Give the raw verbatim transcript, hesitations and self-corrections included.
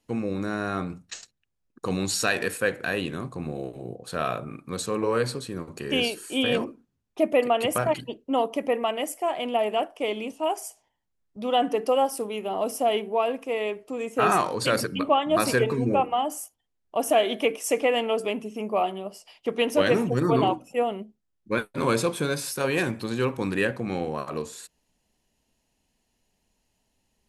como una, como un side effect ahí, ¿no? Como, o sea, no es solo eso, sino que es Sí, y feo. que ¿Qué, qué permanezca, pa- qué- en- no, que permanezca en la edad que elijas durante toda su vida. O sea, igual que tú dices Ah, o sea, se- va, veinticinco va a años y ser que nunca como, más, o sea, y que se queden los veinticinco años. Yo pienso que es bueno, bueno, buena ¿no? opción. Bueno, esa opción está bien, entonces yo lo pondría como a los